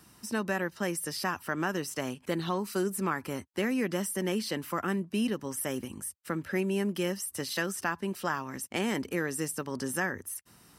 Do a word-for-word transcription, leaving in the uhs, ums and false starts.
There's no better place to shop for Mother's Day than Whole Foods Market. They're your destination for unbeatable savings, from premium gifts to show-stopping flowers and irresistible desserts.